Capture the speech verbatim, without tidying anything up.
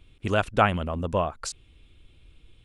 He left Diamond on the box.